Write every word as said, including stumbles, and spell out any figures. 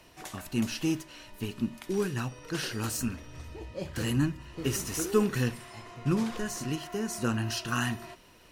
auf dem steht, wegen Urlaub geschlossen. Drinnen ist es dunkel, nur das Licht der Sonnenstrahlen.